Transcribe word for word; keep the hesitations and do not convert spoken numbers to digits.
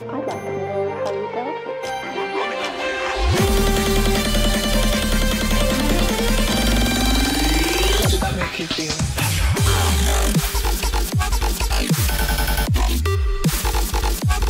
I'd like to know how you dealt with it. How did that make you feel?